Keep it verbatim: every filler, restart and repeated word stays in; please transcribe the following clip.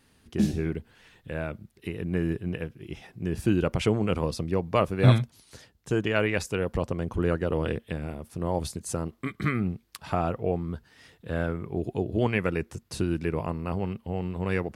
i hur eh, ni, ni, ni fyra personer då, som jobbar. För vi har mm. haft tidigare gäster, jag pratade med en kollega då, eh, för några avsnitt sedan här om, eh, och, och hon är väldigt tydlig då, Anna, hon, hon, hon har jobbat